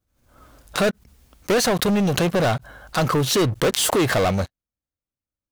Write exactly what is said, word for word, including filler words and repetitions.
होद, बे सावथुननि नुथायफोरा आंखौ जोबोद सुखुयै खालामो।